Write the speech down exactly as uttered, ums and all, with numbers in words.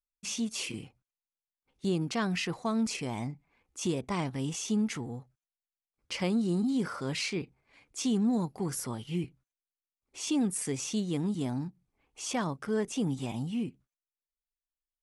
西曲。引帐是荒泉，解带为新竹。沉吟亦何事？寂寞故所欲。幸此夕盈盈，笑歌尽言喻。